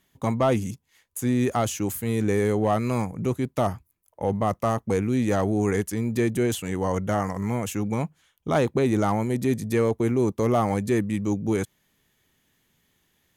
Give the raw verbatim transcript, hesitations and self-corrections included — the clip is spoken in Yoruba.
kan báyìí tí aṣòfin ilé wa náà dókítà Ọbátà pẹ̀lú ìyàwó rẹ̀ ti ń jẹ́jọ́ ẹ̀sùn ìwà ọ̀daràn náà, ṣùgbọ́n láìpẹ́ yìí làwọn méjèèjì jẹ́wọ́ pé lóòótọ́ làwọn jẹ̀bi gbogbo ẹ̀sùn